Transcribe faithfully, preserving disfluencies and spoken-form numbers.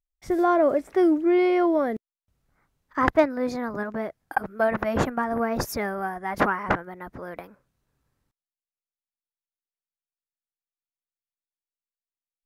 Axolotl, it's the real one. I've been losing a little bit of motivation, by the way, so uh, that's why I haven't been uploading.